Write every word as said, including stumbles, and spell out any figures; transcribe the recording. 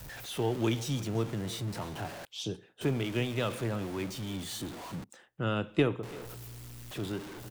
说危机已经会变成新常态，是，所以每个人一定要非常有危机意识。嗯，那第二个就是